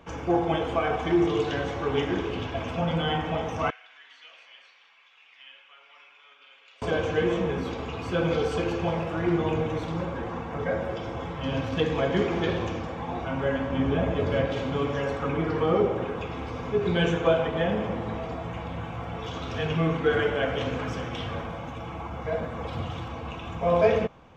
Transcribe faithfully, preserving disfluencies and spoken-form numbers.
four point five two milligrams per liter at twenty-nine point five degrees Celsius. And if I wanted to know the saturation is seven oh six point three millimeters per mercury. Okay. And to take my duplicate, I'm ready to do that. Get back to the milligrams per liter mode. Hit the measure button again. And move right back into the same. Okay. Well, thank you.